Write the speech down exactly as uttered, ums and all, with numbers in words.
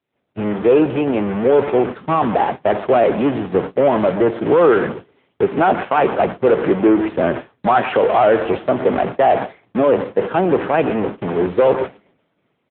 engaging in mortal combat. That's why it uses the form of this word. It's not fight like put up your dukes or martial arts or something like that. No, it's the kind of fighting that can result